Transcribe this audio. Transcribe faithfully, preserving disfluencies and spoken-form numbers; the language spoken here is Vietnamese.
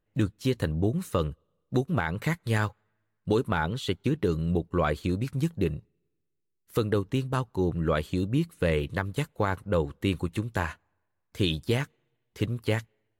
được chia thành bốn phần, bốn mảng khác nhau. Mỗi mảng sẽ chứa đựng một loại hiểu biết nhất định. Phần đầu tiên bao gồm loại hiểu biết về năm giác quan đầu tiên của chúng ta: thị giác, thính giác,